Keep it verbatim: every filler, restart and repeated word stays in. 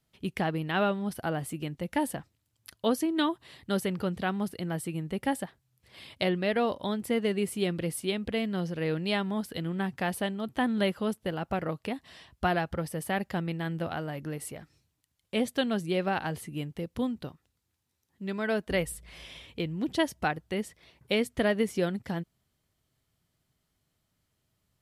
y caminábamos a la siguiente casa. O si no, nos encontramos en la siguiente casa. El mero once de diciembre siempre nos reuníamos en una casa no tan lejos de la parroquia para procesar caminando a la iglesia. Esto nos lleva al siguiente punto. Número tres. En muchas partes es tradición cantar